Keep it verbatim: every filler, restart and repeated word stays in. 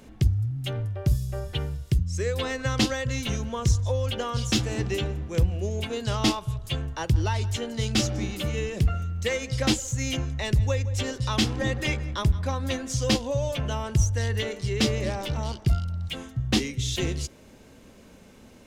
Say when I'm ready, you must hold on steady. We're moving off at lightning speed, yeah. Take a seat and wait till I'm ready. I'm coming, so hold on steady, yeah. Big ships.